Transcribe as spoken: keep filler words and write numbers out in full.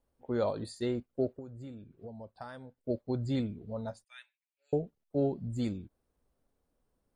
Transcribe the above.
Creole, you say crocodile. One more time, crocodile. One last time, crocodile.